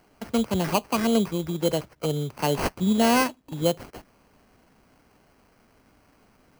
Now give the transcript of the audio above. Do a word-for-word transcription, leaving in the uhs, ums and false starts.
Von der Hauptbehandlung, so wie wir das im Fall Spina jetzt